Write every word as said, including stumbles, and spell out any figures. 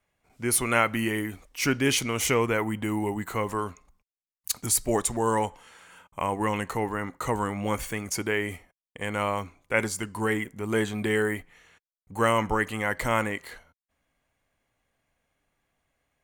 This will not be a traditional show that we do where we cover the sports world. Uh, we're only covering covering one thing today, and uh, that is the great, the legendary, groundbreaking, iconic